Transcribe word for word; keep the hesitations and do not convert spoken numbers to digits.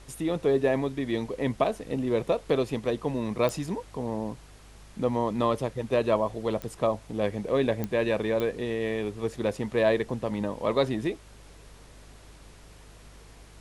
testigo, entonces ya hemos vivido en, en paz, en libertad, pero siempre hay como un racismo, como no, no, esa gente de allá abajo huele a pescado, y la gente, oye, la gente de allá arriba eh, recibirá siempre aire contaminado o algo así, ¿sí?